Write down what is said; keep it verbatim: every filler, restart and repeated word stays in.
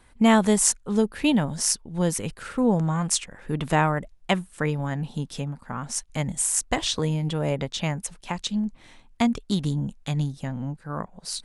Now this Locrinos was a cruel monster who devoured everyone he came across, and especially enjoyed a chance of catching and eating any young girls.